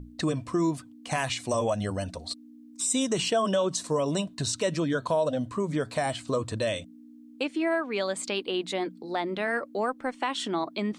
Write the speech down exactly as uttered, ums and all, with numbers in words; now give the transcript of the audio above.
to improve cash flow on your rentals. See the show notes for a link to schedule your call and improve your cash flow today. If you're a real estate agent, lender, or professional in